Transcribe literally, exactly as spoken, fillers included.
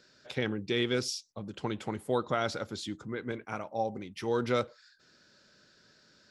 Cameron Davis of the twenty twenty-four class, F S U commitment out of Albany, Georgia.